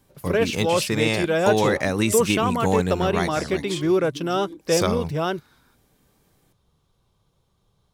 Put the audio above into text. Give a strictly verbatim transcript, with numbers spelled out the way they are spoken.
fresh wash વેચી રહ્યા છો તો શા માટે તમારી માર્કેટિંગ વ્યૂહરચના તેમનું ધ્યાન